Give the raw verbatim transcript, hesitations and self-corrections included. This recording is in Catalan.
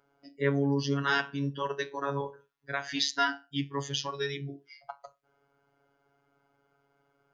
evolucionar a pintor, decorador, grafista i professor de dibuix.